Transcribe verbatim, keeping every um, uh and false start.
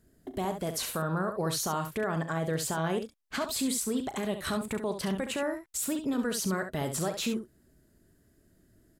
Bed that's firmer or softer on either side helps you sleep at a comfortable temperature. Sleep Number smart beds let you